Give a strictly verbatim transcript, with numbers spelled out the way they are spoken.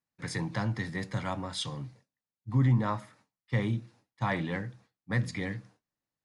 Representantes de esta rama son Goodenough, Kay, Tyler, Metzger.